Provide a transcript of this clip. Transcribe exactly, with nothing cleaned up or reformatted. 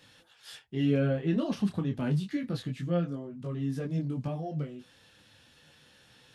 Et, heu, et non, je trouve qu'on n'est pas ridicule parce que tu vois, dans dans les années de nos parents, beh